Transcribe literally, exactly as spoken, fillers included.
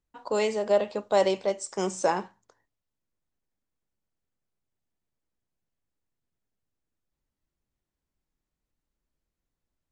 Coisa agora que eu parei para descansar.